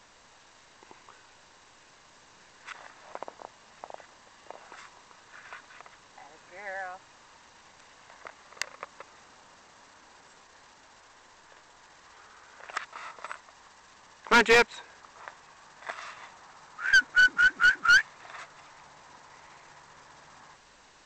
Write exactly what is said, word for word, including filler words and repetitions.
Girl. Come on, Chips.